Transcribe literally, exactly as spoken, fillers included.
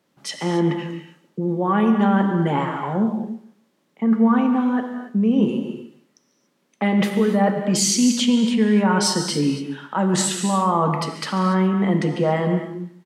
And why not now? And why not me? And for that beseeching curiosity, I was flogged time and again,